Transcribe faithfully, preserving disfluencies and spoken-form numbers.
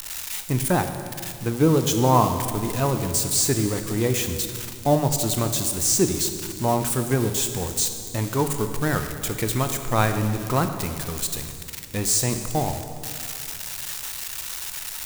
In fact, the village longed for the elegance of city recreations almost as much as the cities longed for village sports, and Gopher Prairie took as much pride in neglecting coasting as Saint Paul.